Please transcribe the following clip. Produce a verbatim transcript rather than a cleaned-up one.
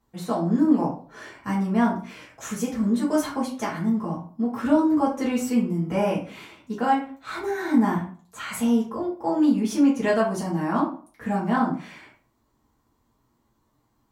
수 없는 거, 아니면 굳이 돈 주고 사고 싶지 않은 거, 뭐 그런 것들일 수 있는데 이걸 하나하나 자세히 꼼꼼히 유심히 들여다보잖아요. 그러면